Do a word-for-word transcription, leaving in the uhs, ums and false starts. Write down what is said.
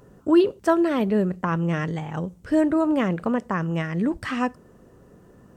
อุ๊ยเจ้านายเดินมาตามงานแล้วเพื่อนร่วมงานก็มาตามงานลูกค้า